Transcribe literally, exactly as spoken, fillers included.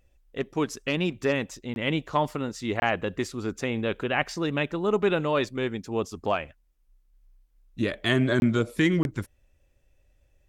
it puts any dent in any confidence you had that this was a team that could actually make a little bit of noise moving towards the play. Yeah, and, and the thing with the